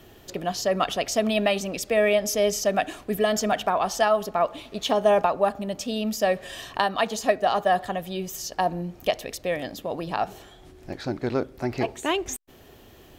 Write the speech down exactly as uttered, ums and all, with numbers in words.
It's given us so much, like so many amazing experiences, so much, we've learned so much about ourselves, about each other, about working in a team. So um, I just hope that other kind of youths um, get to experience what we have. Excellent, good luck, thank you. Thanks. Thanks.